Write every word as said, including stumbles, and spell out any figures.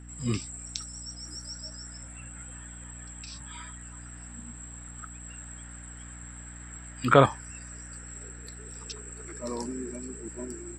Hmm. Kalau